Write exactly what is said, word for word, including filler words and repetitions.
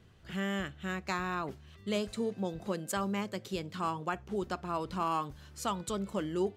ห้า ห้าเก้าเลขทูปมงคลเจ้าแม่ตะเคียนทองวัดภูตะเภาทองส่องจนขนลุก